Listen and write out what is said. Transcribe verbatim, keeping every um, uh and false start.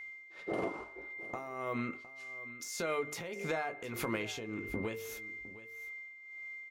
Um, so take that information with